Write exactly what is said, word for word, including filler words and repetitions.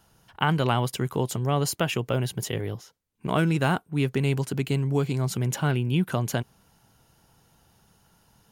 and allow us to record some rather special bonus materials. Not only that, we have been able to begin working on some entirely new content.